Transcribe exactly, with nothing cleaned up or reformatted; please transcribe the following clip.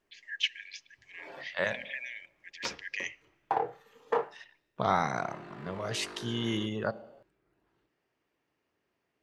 É. Ah, eu acho que